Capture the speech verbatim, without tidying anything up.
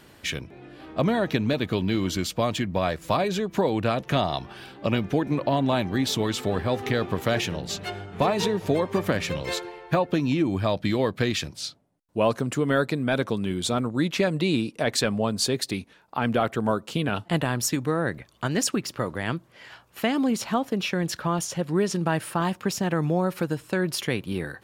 American Medical News is sponsored by Pfizer Pro dot com, an important online resource for healthcare professionals. Pfizer for Professionals, helping you help your patients. Welcome to American Medical News on ReachMD X M one sixty. I'm Doctor Mark Kina. And I'm Sue Berg. On this week's program, families' health insurance costs have risen by five percent or more for the third straight year.